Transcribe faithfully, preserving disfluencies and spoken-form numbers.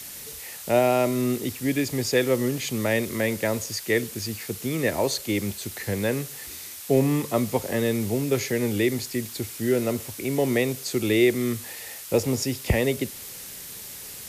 Ähm, ich würde es mir selber wünschen, mein, mein ganzes Geld, das ich verdiene, ausgeben zu können, um einfach einen wunderschönen Lebensstil zu führen, einfach im Moment zu leben, dass man sich keine Gedanken